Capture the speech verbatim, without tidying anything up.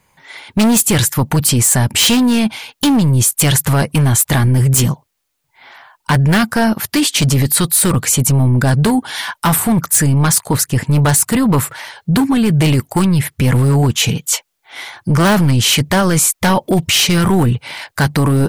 Министерство путей сообщения и Министерство иностранных дел. Однако в тысяча девятьсот сорок седьмом году о функции московских небоскребов думали далеко не в первую очередь. Главной считалась та общая роль, которую